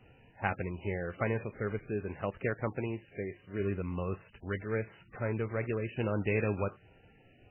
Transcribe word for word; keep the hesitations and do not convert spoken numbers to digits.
happening here. Financial services and healthcare companies face really the most rigorous kind of regulation on data. What